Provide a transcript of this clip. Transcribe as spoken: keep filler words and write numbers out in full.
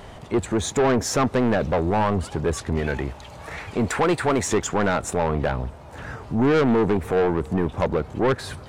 It's restoring something that belongs to this community. In twenty twenty-six, we're not slowing down. We're moving forward with new public works